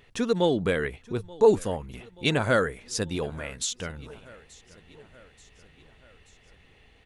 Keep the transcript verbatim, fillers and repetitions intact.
To the mulberry, with both on you, in a hurry, said the old man sternly.